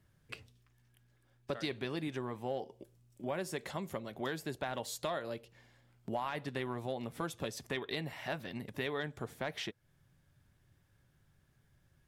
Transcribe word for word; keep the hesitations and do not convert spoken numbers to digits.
But Sorry. the ability to revolt, what does it come from? Like, where's this battle start? Like, why did they revolt in the first place? If they were in heaven, if they were in perfection,